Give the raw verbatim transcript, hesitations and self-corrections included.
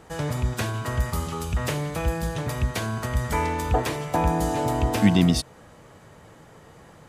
Une émission